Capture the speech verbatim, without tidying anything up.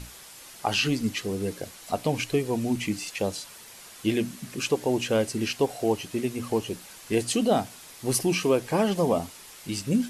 о жизни человека, о том, что его мучает сейчас, или что получается, или что хочет, или не хочет. И отсюда, выслушивая каждого из них,